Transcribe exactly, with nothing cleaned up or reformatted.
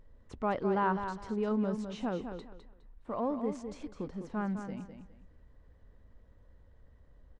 Sprite laughed till he almost choked, for all this tickled his fancy.